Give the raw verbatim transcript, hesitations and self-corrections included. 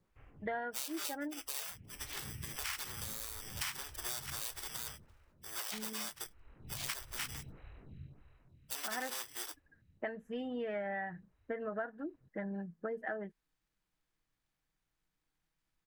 ده في كمان. مم. عارف، كان في آه، فيلم برضو كان كويس قوي.